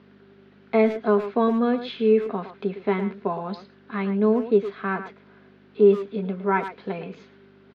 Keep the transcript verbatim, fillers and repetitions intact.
As a former Chief of Defence Force, I know his heart is in the right place.